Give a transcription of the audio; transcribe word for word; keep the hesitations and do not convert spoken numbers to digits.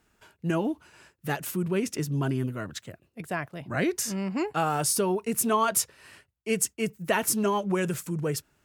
No, that food waste is money in the garbage can. Exactly. Right? Mm-hmm. Uh, so it's not, it's it. That's not where the food waste